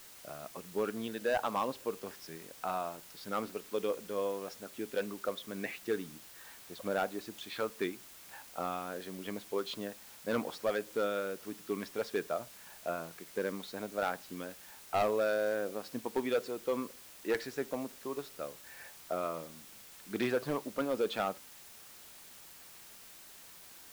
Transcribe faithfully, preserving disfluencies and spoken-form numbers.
odborní lidé a málo sportovci a to se nám zvrtlo do, do vlastně takového trendu, kam jsme nechtěli jít. My jsme rádi, že jsi přišel ty a že můžeme společně nejenom oslavit tvůj titul mistra světa, ke kterému se hned vrátíme, ale vlastně popovídat se o tom, jak jsi se k tomu titulu dostal. Když začneme úplně od začátku,